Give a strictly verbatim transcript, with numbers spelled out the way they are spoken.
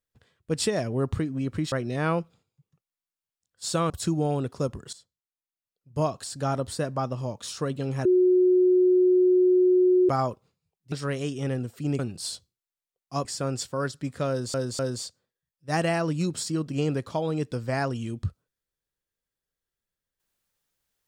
But yeah, we're pre- we appreciate right now. Suns two oh on the Clippers. Bucks got upset by the Hawks. Trae Young had about DeAndre Ayton and the Phoenix Suns. Up Suns first because, because that alley-oop sealed the game. They're calling it the Valley-oop.